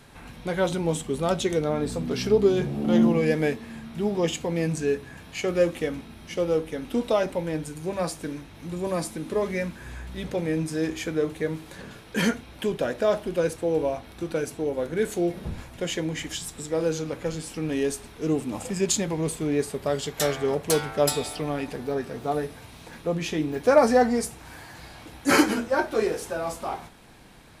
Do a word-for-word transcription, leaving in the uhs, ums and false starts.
Na każdym mostku znacie, generalnie są to śruby, regulujemy długość pomiędzy siodełkiem, siodełkiem tutaj, pomiędzy dwunastym, dwunastym progiem i pomiędzy siodełkiem tutaj, tak, tutaj jest połowa, tutaj jest połowa gryfu, to się musi wszystko zgadzać, że dla każdej struny jest równo. Fizycznie po prostu jest to tak, że każdy oplot, każda struna i tak dalej, i tak dalej robi się inny. Teraz jak jest, jak to jest teraz tak?